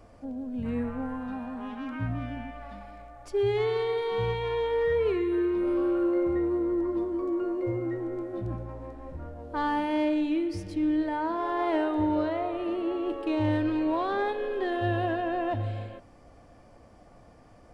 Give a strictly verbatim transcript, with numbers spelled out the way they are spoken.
Only one till you. I used to lie awake and wonder